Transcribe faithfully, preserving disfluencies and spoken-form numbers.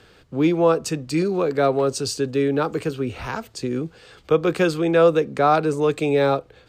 We want to do what God wants us to do, not because we have to, but because we know that God is looking out